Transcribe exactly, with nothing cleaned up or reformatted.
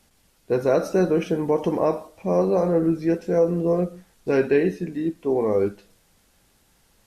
Der Satz, der durch den Bottom-up-Parser analysiert werden soll, sei „Daisy liebt Donald“.